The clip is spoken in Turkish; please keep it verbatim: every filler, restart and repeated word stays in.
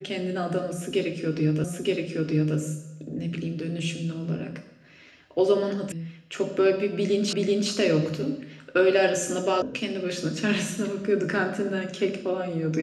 kendine adaması gerekiyordu ya da gerekiyordu ya da ne bileyim dönüşümlü olarak. O zaman çok böyle bir bilinç bilinç de yoktu. Öğle arasında bazı kendi başına çaresine bakıyordu, kantinden kek falan yiyordu.